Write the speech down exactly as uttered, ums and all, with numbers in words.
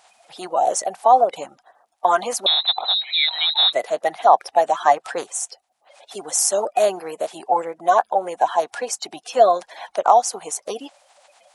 he was and followed him on his way that had been helped by the high priest. He was so angry that he ordered not only the high priest to be killed, but also his eighty